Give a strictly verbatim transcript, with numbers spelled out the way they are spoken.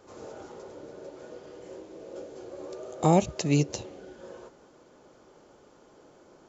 артвид